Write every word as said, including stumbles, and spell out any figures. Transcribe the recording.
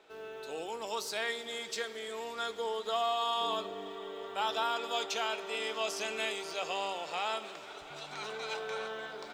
تو اون حسینی که میون گودال بغل وا کردی واسه نیزه ها هم